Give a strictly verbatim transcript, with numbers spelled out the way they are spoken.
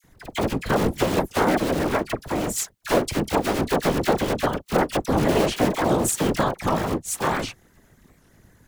and become fully thriving in the marketplace. Go to w w w dot market domination l l c dot com slash